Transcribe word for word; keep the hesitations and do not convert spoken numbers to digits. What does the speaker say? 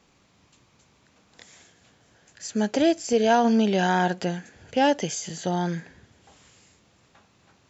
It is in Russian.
смотреть сериал миллиарды пятый сезон